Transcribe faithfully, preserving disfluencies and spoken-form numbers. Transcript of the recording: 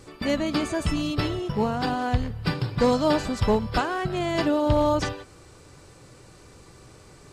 de belleza sin igual, todos sus compañeros